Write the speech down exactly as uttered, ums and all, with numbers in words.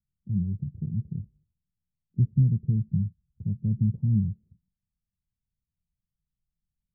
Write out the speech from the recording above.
and those important to us. This meditation, called Love and Kindness,